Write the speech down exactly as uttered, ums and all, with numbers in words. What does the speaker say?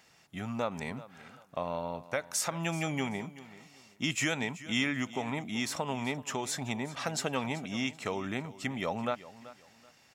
윤남님, 어, 백삼육육육님, 이주연님, 이일육공님, 이선웅님, 조승희님, 한선영님, 이겨울님, 김영란,